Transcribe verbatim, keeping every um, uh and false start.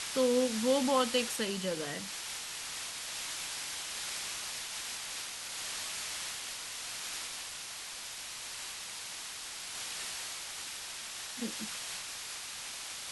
तो वो बहुत एक सही जगह है।